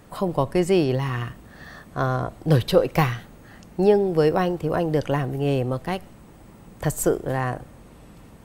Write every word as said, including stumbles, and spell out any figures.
không có cái gì là uh, nổi trội cả. Nhưng với Oanh thì Oanh được làm nghề một cách thật sự là